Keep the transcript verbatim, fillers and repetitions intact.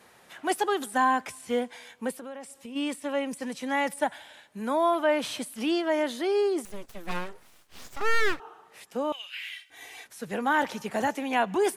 Мы с тобой в ЗАГСе, мы с тобой расписываемся, начинается новая счастливая жизнь. Что? В супермаркете, когда ты меня быстро